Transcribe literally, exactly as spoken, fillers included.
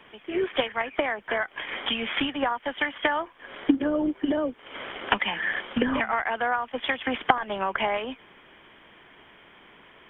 You stay right there. There. Do you see the officer still? No, no. Okay. No. There are other officers responding, okay?